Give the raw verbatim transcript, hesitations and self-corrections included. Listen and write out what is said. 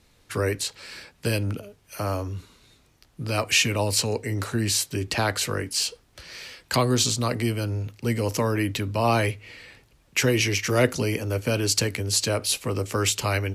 rates, then um, that should also increase the tax rates. Congress is not given legal authority to buy treasuries directly, and the Fed has taken steps for the first time in